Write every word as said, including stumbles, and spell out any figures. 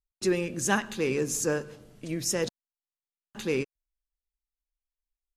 doing exactly as uh, you said. Exactly.